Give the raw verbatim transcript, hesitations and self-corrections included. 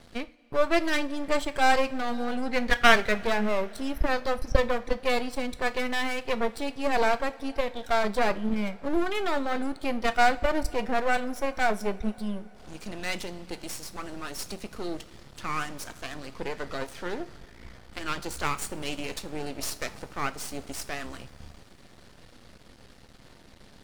Covid nineteen का शिकार एक नौमौलूद इंतकाल कर गया है। Chief health officer doctor carry Saint का कहना है कि बच्चे की हलाकत की तहकीकात जारी हैं। उन्होंने नौमौलूद के इंतकाल पर उसके घर वालों से ताज़ियत भी की। You can imagine that this is one of the most difficult times a family could ever go through, and I just ask the media to really respect the privacy of this family.